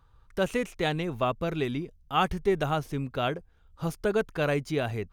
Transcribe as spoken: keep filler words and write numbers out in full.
तसेच त्याने वापरलेली आठ ते दहा सिमकार्ड हस्तगत करायची आहेत.